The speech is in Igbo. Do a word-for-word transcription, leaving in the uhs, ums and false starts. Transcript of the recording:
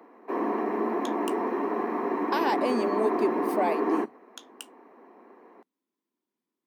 Aha enyi m nwoke bụ Friday.